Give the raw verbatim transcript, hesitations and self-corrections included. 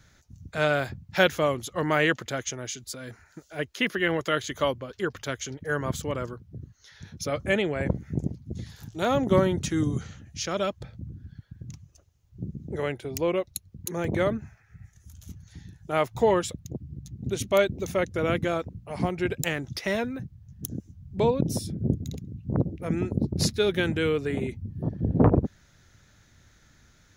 uh, headphones, or my ear protection, I should say. I keep forgetting what they're actually called, but ear protection, earmuffs, whatever. So anyway, now I'm going to shut up. I'm going to load up my gun. Now, of course, despite the fact that I got one hundred ten bullets, I'm still going to do the